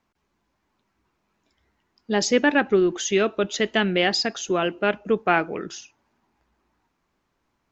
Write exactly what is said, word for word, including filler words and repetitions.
La seva reproducció pot ser també asexual per propàguls.